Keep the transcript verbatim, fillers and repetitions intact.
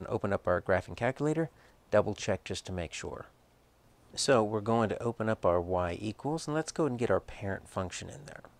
Open up our graphing calculator, double check just to make sure. So we're going to open up our y equals, and let's go and get our parent function in there.